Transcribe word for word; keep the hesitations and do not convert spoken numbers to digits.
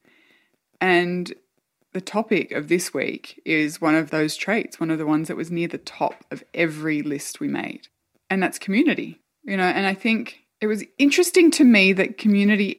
And the topic of this week is one of those traits, one of the ones that was near the top of every list we made. And that's community. You know, and I think it was interesting to me that community